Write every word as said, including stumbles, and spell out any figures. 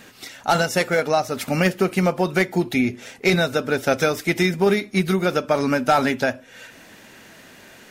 А на секоја гласачко место ќе има по две кутии, една за претседателските избори и друга за парламентарните.